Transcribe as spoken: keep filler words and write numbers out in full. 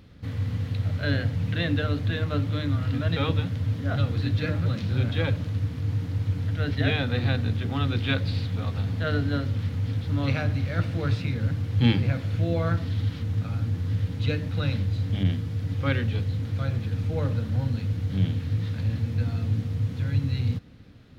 Uh, train, there was train was going on. Many tell them? Yeah. No, it was a jet plane. It was a jet. It was jet? Yeah, they had the, one of the jets fell down. Yeah, the, the small they had the Air Force here. Mm. They have four uh, jet planes. Mm. Fighter jets. Fighter jets, four of them only. Mm. And um, during the